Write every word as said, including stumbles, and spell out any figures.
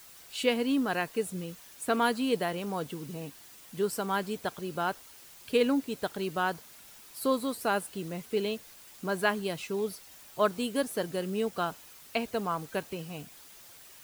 शहरी मराकज़ में समाजी इदारे मौजूद हैं जो समाजी तकरीबात, खेलों की तकरीबात, सोज़ो साज़ की महफ़िलें, मज़ाहिया शोज़ और दीगर सरगर्मियों का एहतमाम करते हैं।